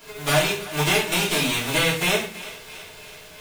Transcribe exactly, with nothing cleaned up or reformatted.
भाई मुझे नहीं चाहिए, मुझे ऐसे